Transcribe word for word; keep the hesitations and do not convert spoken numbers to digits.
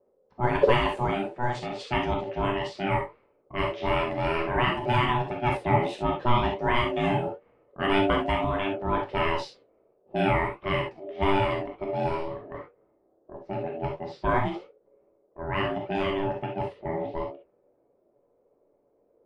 We're going to play it for you. Person is scheduled to join us here at Jam Jam around the piano with the Gifters. We'll call it Brand New on a Monday morning broadcast here at Jam Jam. Let's see if we can get this started. Around the piano with the Gifters.